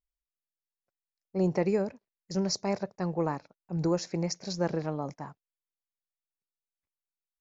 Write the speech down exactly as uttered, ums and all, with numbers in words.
L'interior és un espai rectangular amb dues finestres darrere l'altar.